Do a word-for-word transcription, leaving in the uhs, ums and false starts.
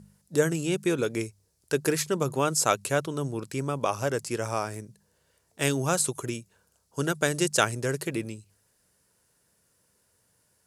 ॼणु इएं पियो लॻे त कृष्ण भॻवान साक्षात उन मूर्तीअ मां ॿाहिरि अची रहा आहिनि ऐं उहा सुखड़ी हुन पंहिंजे चाहींदड़ खे ॾिनी।